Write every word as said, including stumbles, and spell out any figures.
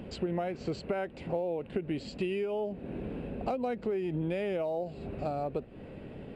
So we might suspect, oh, it could be steel. Unlikely nail, uh, but